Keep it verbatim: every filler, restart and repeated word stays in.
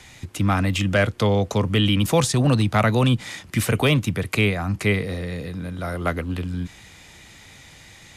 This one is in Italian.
settimane Gilberto Corbellini, forse uno dei paragoni più frequenti, perché anche eh, la, la, la